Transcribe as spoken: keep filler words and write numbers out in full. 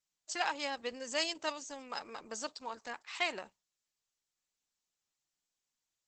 لا، هي بالن- زي انت بس- ما- ما- بالظبط ما قلتها حالة.